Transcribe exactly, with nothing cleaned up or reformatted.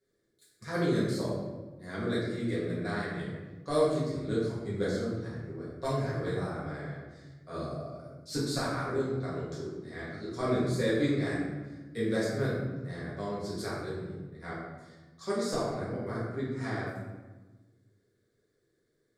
ถ้ามีเงินสดนะครับเป็นแหล่งที่เก็บเงินได้เนี่ยก็ต้องคิดถึงเรื่องของ investment plan ด้วยต้องหาเวลามาศึกษาเรื่องของการลงทุนนะฮะคือข้อหนึ่ง saving and investment นะฮะต้องศึกษาเรื่องนี้นะครับข้อที่สองนะบอกว่า prepare